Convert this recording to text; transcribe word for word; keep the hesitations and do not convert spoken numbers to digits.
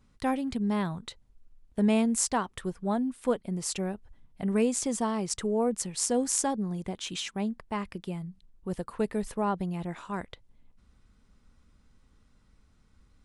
Starting to mount, the man stopped with one foot in the stirrup and raised his eyes towards her so suddenly that she shrank back again, with a quicker throbbing at her heart.